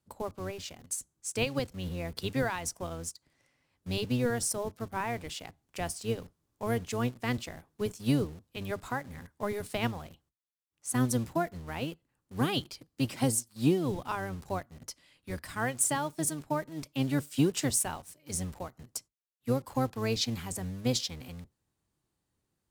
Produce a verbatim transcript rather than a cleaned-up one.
corporations. Stay with me here. Keep your eyes closed. Maybe you're a sole proprietorship, just you, or a joint venture with you and your partner or your family. Sounds important, right? Right, because you are important. Your current self is important and your future self is important. Your corporation has a mission and